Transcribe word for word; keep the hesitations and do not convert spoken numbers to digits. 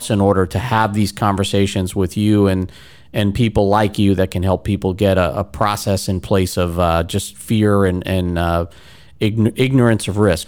in order to have these conversations with you and and people like you that can help people get a, a process in place of uh, just fear and, and uh, ign- ignorance of risk.